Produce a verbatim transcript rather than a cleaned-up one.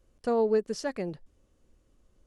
So with the second,